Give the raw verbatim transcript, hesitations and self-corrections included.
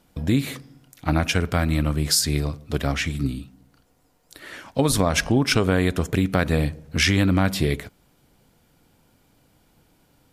Dých a načerpanie nových síl do ďalších dní. Obzvlášť kľúčové je to v prípade žien matiek.